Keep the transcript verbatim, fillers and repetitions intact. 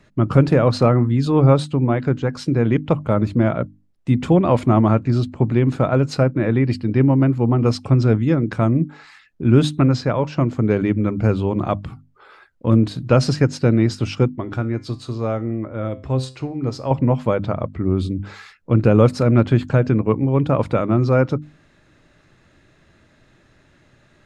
Man könnte ja auch sagen, wieso hörst du Michael Jackson, der lebt doch gar nicht mehr. Die Tonaufnahme hat dieses Problem für alle Zeiten erledigt. In dem Moment, wo man das konservieren kann, löst man es ja auch schon von der lebenden Person ab. Und das ist jetzt der nächste Schritt. Man kann jetzt sozusagen äh, posthum das auch noch weiter ablösen. Und da läuft es einem natürlich kalt den Rücken runter. Auf der anderen Seite